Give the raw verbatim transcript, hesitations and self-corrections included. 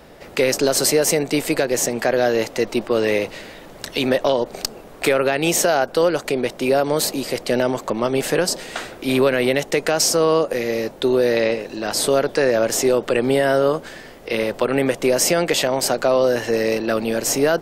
que es la sociedad científica que se encarga de este tipo de... o que organiza a todos los que investigamos y gestionamos con mamíferos. Y bueno, y en este caso eh, tuve la suerte de haber sido premiado eh, por una investigación que llevamos a cabo desde la universidad